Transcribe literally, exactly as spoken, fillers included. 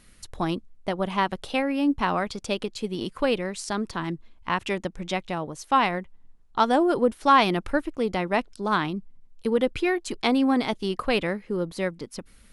point that would have a carrying power to take it to the equator sometime after the projectile was fired, although it would fly in a perfectly direct line, it would appear to anyone at the equator who observed its